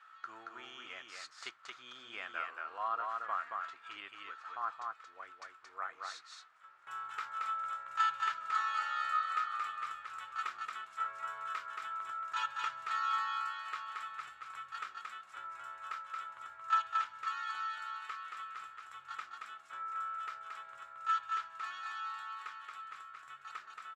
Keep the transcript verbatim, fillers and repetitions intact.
gooey and sticky and a lot of fun to eat it with hot, hot white, white rice.